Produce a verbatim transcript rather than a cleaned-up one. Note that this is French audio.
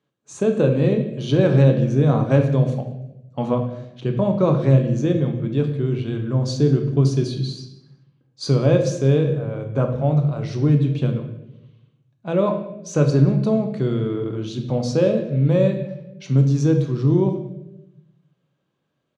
Cette année, j'ai réalisé un rêve d'enfant. Enfin, je ne l'ai pas encore réalisé, mais on peut dire que j'ai lancé le processus. Ce rêve, c'est euh, d'apprendre à jouer du piano. Alors, ça faisait longtemps que j'y pensais, mais je me disais toujours